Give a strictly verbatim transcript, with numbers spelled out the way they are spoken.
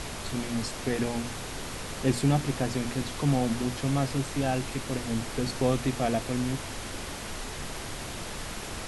Sonidos, pero es una aplicación que es como mucho más social que, por ejemplo, Spotify, Apple Music.